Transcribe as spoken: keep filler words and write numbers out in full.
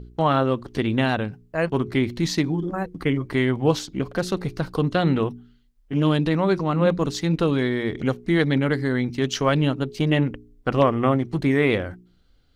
a adoctrinar, porque estoy segura que lo que vos, los casos que estás contando, el noventa y nueve coma nueve por ciento de los pibes menores de veintiocho años no tienen, perdón, no, ni puta idea.